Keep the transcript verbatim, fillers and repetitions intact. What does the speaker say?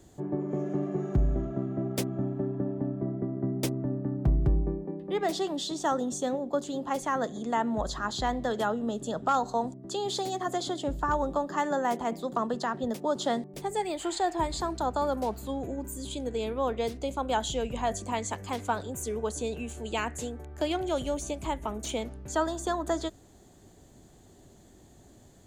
日本摄影师小林贤吾过去因拍下了宜兰抹茶山的疗愈美景而爆红。今日深夜，他在社群发文公开了来台租房被诈骗的过程。他在脸书社团上找到了某租屋资讯的联络人，对方表示由于还有其他人想看房，因此如果先预付押金，可拥有优先看房权。小林贤吾在这